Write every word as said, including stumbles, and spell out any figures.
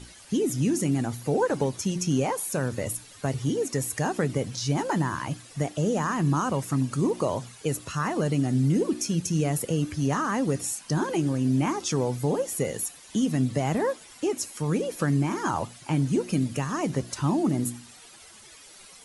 He's using an affordable T T S service, but he's discovered that Gemini, the A I model from Google, is piloting a new T T S A P I with stunningly natural voices. Even better, it's free for now, and you can guide the tone and